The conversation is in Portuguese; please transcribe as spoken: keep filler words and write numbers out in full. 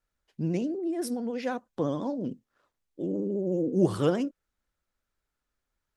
Nem mesmo no Japão, o, o ranking